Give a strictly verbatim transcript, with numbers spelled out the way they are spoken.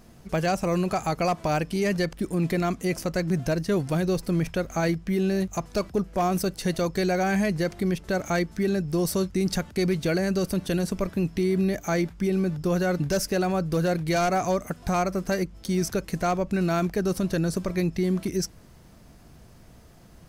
पचास रनों का आंकड़ा पार किया है, जबकि उनके नाम एक शतक भी दर्ज है। वहीं दोस्तों मिस्टर आईपीएल ने अब तक कुल पाँच सौ छह चौके लगाए हैं, जबकि मिस्टर आईपीएल ने दो सौ तीन छक्के भी जड़े हैं। दोस्तों चेन्नई सुपर किंग टीम ने आईपीएल में दो हज़ार दस के अलावा दो हज़ार ग्यारह और अठारह तथा इक्कीस का खिताब अपने नाम के। दोस्तों चेन्नई सुपर किंग टीम की इस